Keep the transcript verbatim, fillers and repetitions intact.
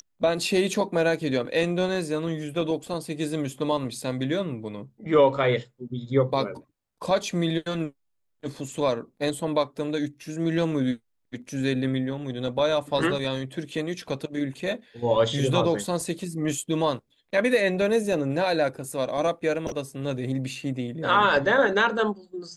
Ben şeyi çok merak ediyorum. Endonezya'nın yüzde doksan sekizi Müslümanmış. Sen biliyor musun bunu? Yok, hayır. Bu bilgi yok bu Bak arada. kaç milyon nüfusu var. En son baktığımda üç yüz milyon muydu? üç yüz elli milyon muydu? Ne bayağı Hı? fazla yani Türkiye'nin üç katı bir ülke. O aşırı fazlaymış. yüzde doksan sekiz Müslüman. Ya bir de Endonezya'nın ne alakası var? Arap Yarımadası'nda değil bir şey değil yani. Aa, değil mi? Nereden buldunuz?